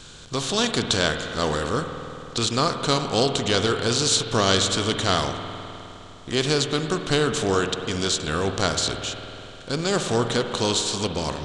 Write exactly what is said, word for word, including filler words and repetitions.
The flank attack, however, does not come altogether as a surprise to the cow. It has been prepared for it in this narrow passage, and therefore kept close to the bottom.